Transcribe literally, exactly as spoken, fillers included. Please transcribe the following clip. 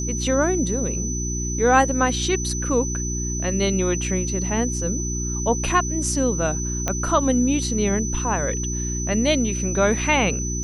It's your own doing. You're either my ship's cook, and then you were treated handsome, or Captain Silver, a common mutineer and pirate, and then you can go hang.